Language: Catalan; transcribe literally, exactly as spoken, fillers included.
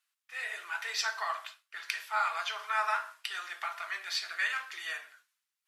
Té el mateix acord pel que fa a la jornada que el Departament de Servei al Client.